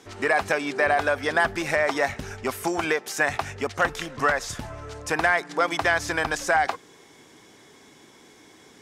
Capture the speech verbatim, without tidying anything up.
Did I tell you that I love your nappy hair, yeah? Your full lips and your perky breasts. Tonight, when we dancing in the sack.